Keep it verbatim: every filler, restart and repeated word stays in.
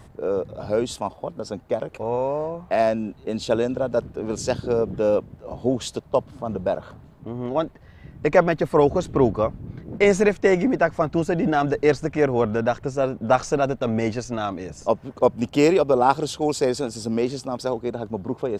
uh, huis van God, dat is een kerk. Oh. En in Shalindra, dat wil zeggen de hoogste top van de berg. Mm-hmm, want ik heb met je vrouw gesproken. Eens heeft tegen me dat van toen ze die naam de eerste keer hoorde, dacht ze, dacht ze dat het een meisjesnaam is. Op, op Nikeri, op de lagere school, zei ze, het is een meisjesnaam. Zei oké, okay, dan ga ik mijn broek van je